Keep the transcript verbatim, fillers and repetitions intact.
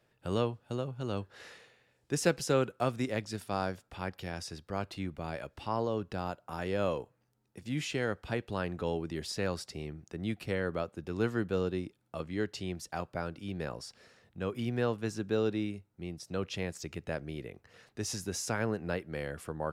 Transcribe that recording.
Hello, hello, hello. This episode of the Exit five podcast is brought to you by Apollo dot io. If you share a pipeline goal with your sales team, then you care about the deliverability of your team's outbound emails. No email visibility means no chance to get that meeting. This is the silent nightmare for marketers.